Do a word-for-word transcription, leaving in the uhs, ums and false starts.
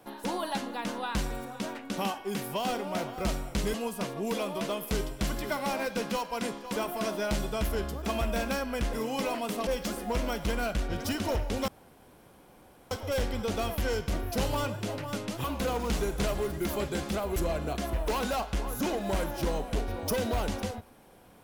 Hula mngani wami. Ha, it's very my brother. Nimusa hula ndoda mfethu. Futhi kangane the job ani siyafakazela ndoda mfethu. Kamandane menti hula masa H small my general. Chico unga take ndoda mfethu. Choman, I'm travel the travel before the travel wana. Wala, do my job. Choman.